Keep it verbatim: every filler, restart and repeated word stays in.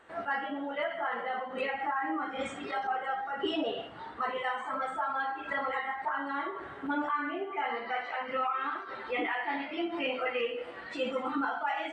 bagi memulakan dan memuliakan majlis kita pada pagi ini, marilah sama-sama kita mengangkat tangan mengaminkan bacaan doa yang akan dipimpin oleh Cikgu Muhammad Faiz.